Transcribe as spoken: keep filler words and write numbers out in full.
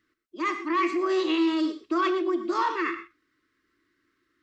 Я спрашиваю, эй, кто-нибудь дома?